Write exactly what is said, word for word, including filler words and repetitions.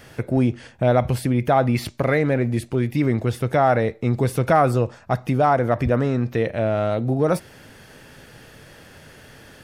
per cui eh, la possibilità di spremere il dispositivo, in questo, care, in questo caso attivare rapidamente eh, Google Assistant.